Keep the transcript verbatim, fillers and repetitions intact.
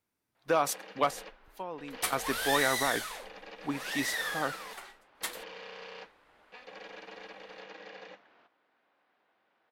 Dusk was falling as the boy arrived with his heart.